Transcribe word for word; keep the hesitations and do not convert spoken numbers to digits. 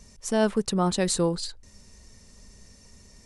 Serve with tomato sauce.